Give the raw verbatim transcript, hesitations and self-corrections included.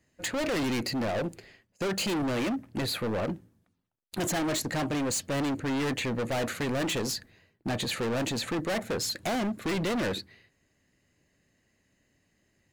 Twitter, you need to know, thirteen million dollars is for one. That's how much the company was spending per year to provide free lunches, not just free lunches, free breakfasts, and free dinners.